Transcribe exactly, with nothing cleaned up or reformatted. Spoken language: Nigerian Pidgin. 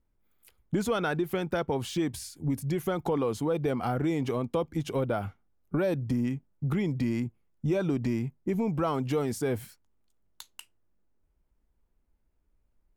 This one na different type of shapes with different colors wey dem arrange on top each other. Red dey, green dey, yellow dey, even brown join sef.